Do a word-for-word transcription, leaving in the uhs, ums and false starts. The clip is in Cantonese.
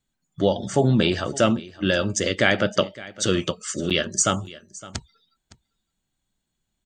黃蜂美猴針，兩者皆不毒，最毒婦人心。